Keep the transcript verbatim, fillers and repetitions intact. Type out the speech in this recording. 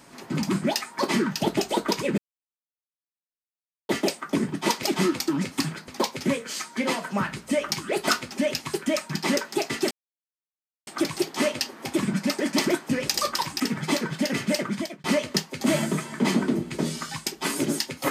Bitch, get off my dick. Dick, dick, dick, dick, dick, dick.